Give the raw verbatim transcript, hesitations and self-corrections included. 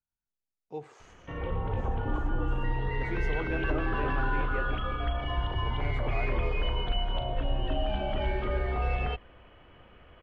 اوف اوف اوف اوف. ده في اصابات جامده قوي من ريال مدريد يا دي. ربنا يستر علينا.